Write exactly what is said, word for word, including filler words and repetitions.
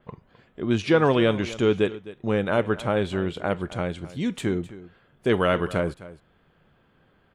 It was generally understood that when advertisers advertised with YouTube, they were advertising